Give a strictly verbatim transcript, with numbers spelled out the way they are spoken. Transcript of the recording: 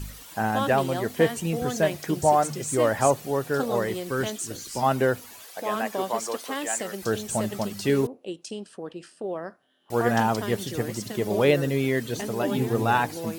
Uh, download your fifteen percent coupon if you're a health worker or a first responder. Again, that coupon goes till January first, twenty twenty-two. eighteen forty-four. We're going to have a gift certificate to give away in the new year just to let you relax and